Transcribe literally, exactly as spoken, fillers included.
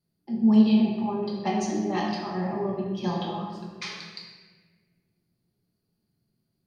Waiting informed Benson Madtara will be killed off.